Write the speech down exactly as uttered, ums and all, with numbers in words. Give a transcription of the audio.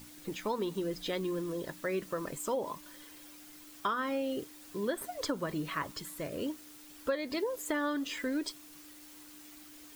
control me. He was genuinely afraid for my soul. I listened to what he had to say, but it didn't sound true to